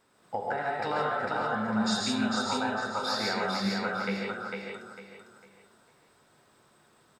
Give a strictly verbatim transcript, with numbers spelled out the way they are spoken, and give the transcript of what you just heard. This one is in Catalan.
Opercle amb espines cobertes parcialment per pell.